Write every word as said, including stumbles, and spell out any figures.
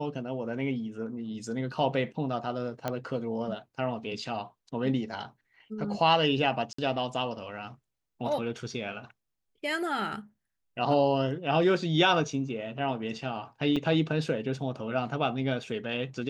我可能我的那个椅子椅子那个靠背碰到他的他的课桌了，他让我别翘，我没理他，他咵的一下把指甲刀扎我头上，我头就出血了。天哪！然后然后又是一样的情节，他让我别翘，他一他一盆水就从我头上，他把那个水杯直接